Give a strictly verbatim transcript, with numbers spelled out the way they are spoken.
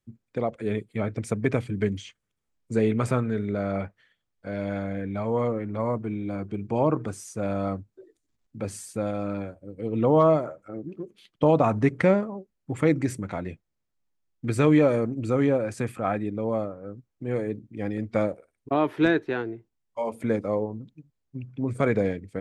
تلعب يعني يعني انت مثبتها في البنش، زي مثلا ال- آه، اللي هو اللي هو بال- بالبار بس، آه، بس آه، اللي هو آه، تقعد على الدكة وفايد جسمك عليها بزاوية بزاوية صفر عادي، اللي هو آه، يعني انت اه، فلات يعني. اه فلات او منفردة يعني.